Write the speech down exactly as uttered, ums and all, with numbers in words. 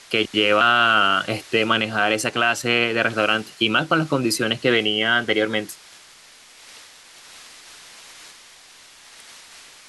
que lleva este, manejar esa clase de restaurante y más con las condiciones que venía anteriormente.